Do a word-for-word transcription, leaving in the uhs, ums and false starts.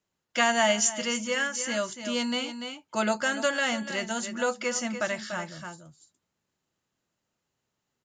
Cada estrella se obtiene colocándola entre dos bloques emparejados.